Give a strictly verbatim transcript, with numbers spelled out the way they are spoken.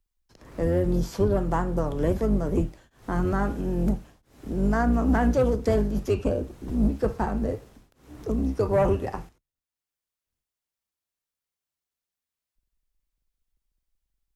mi sul andando a Leven, ha detto, ah, mamma, mamma mangia l'hotel, dice che mica fame, non mica voglia.